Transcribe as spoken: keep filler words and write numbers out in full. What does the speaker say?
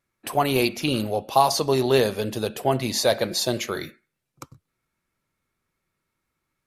twenty eighteen will possibly live into the twenty-second century.